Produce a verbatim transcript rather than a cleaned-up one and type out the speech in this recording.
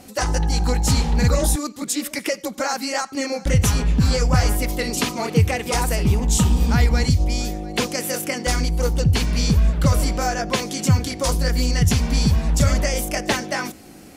Водата ти горчи, нагон си от почивка, като прави рап не му пречи. И елай се втренчи в моите кървясали очи. Айла рипи, тука са скандални прототипи. Кози, барабонки, джонки, поздрави на джипи. Джойнта иска там-там.